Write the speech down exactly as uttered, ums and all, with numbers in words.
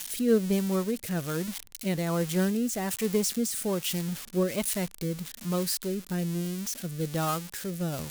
Few of them were recovered, and our journeys after this misfortune were effected mostly by means of the dog Travaux.